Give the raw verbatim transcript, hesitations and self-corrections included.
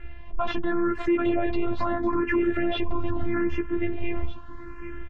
I should never have seen your ideas. I would retrieve the friendship of the friendship within here.